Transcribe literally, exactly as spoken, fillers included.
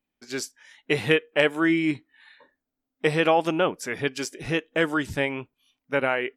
It just, it hit every, it hit all the notes. It hit just hit everything that I